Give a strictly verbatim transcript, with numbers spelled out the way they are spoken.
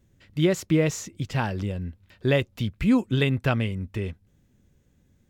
di S B S Italian, letti più lentamente.